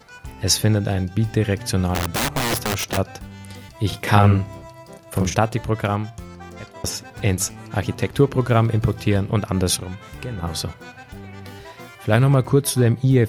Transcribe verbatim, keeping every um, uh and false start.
Es findet ein bidirektionaler Datenaustausch statt. Ich kann vom Statikprogramm etwas ins Architekturprogramm importieren und andersrum genauso. Vielleicht nochmal kurz zu dem I